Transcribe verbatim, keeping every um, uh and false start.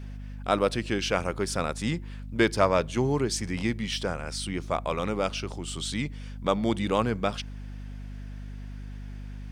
البته که شهرک‌های صنعتی به توجه و رسیدگی بیشتر از سوی فعالان بخش خصوصی و مدیران بخش